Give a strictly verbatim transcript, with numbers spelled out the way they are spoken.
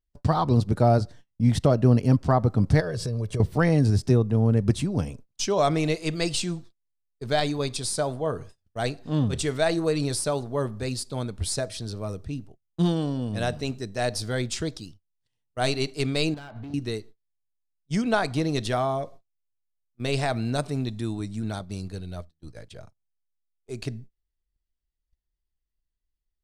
problems because you start doing the improper comparison with your friends that are still doing it, but you ain't. Sure. I mean, it, it makes you evaluate your self-worth, right? Mm. But you're evaluating your self-worth based on the perceptions of other people. Mm. And I think that that's very tricky, right? It, it may not be that you not getting a job may have nothing to do with you not being good enough to do that job. It could